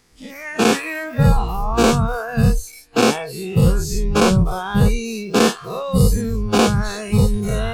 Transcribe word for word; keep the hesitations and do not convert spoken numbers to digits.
Hear your voice as you push your body close to mine.